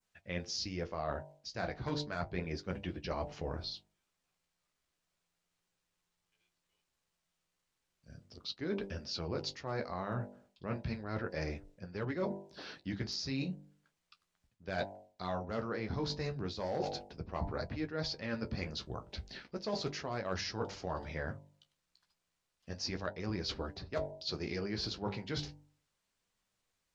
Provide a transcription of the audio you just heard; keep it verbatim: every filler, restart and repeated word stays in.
and see if our static host mapping is going to do the job for us. That looks good, and so let's try our run ping router A, and there we go. You can see that our router A host name resolved to the proper I P address and the pings worked. Let's also try our short form here and see if our alias worked. Yep, so the alias is working just